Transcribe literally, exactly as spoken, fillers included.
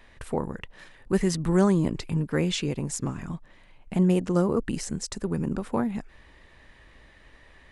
forward with his brilliant, ingratiating smile and made low obeisance to the women before him.